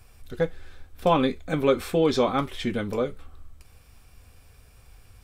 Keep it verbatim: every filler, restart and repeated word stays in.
Okay. Finally, envelope four is our amplitude envelope.